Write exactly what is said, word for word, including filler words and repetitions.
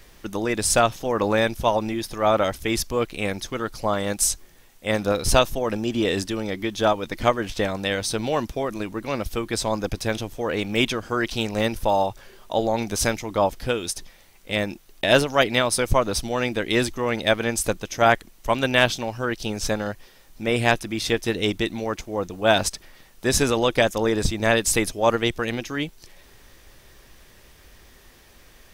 for the latest South Florida landfall news throughout our Facebook and Twitter clients. And the South Florida media is doing a good job with the coverage down there. So more importantly, we're going to focus on the potential for a major hurricane landfall along the central Gulf Coast. And as of right now, so far this morning, there is growing evidence that the track from the National Hurricane Center may have to be shifted a bit more toward the west. This is a look at the latest United States water vapor imagery.